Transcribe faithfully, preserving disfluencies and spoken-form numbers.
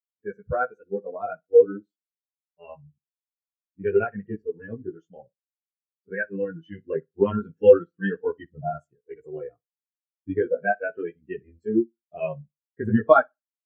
Because in practice, I work a lot on floaters um, because they're not going to get to the rim because they're small. So they have to learn to shoot like runners and floaters three or four feet from the basket, like it's a layup. Because that, that's where they can get into. Because um, if you're five,